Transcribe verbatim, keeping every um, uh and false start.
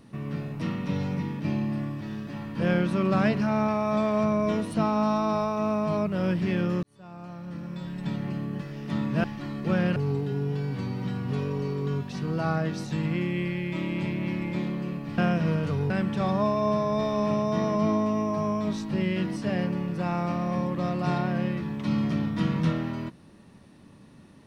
There's a lighthouse on a hillside that when looks like sea, that old I'm tossed, it sends out a light.